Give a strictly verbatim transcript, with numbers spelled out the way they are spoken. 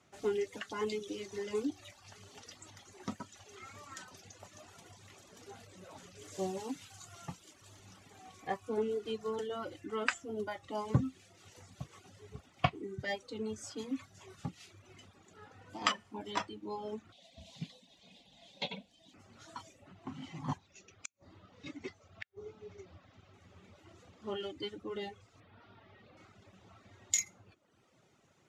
এখন একটু পানি দিয়ে দিলাম তো এখন দিব হলো রসুন বাটা বাইটে নিচ্ছি তারপরে দিব হলুদের গুঁড়া